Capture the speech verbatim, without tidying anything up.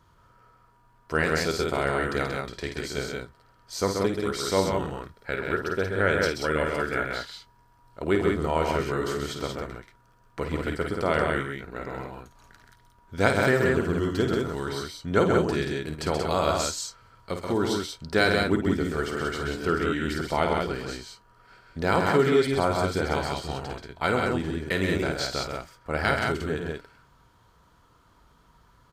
Brant set the diary down to take this in. Something for someone had ripped their heads right off their necks. A wave of nausea rose from his stomach, but he picked up the diary and read on. That family never moved in, of course. No one did until us. Of course, Dad would be the first person in thirty years to buy the place. Now Cody is positive the house is haunted. I don't believe any of that stuff, but I have to admit,